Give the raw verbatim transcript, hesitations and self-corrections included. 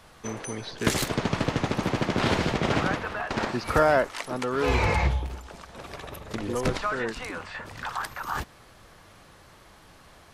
twenty-six. He's cracked on the roof. He's low as cracked. Come on, come on.